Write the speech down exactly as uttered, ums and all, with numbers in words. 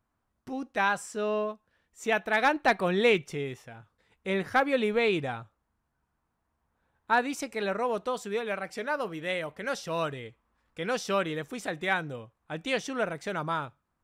Putazo. Se atraganta con leche esa. El Javi Oliveira. Ah, dice que le robo todo su video. Le he reaccionado videos. Que no llore. Que no llore. Le fui salteando. Al tío Yu le reacciona más.